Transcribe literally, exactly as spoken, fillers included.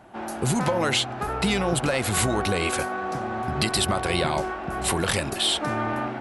Voetballers die in ons blijven voortleven. Dit is materiaal voor legendes.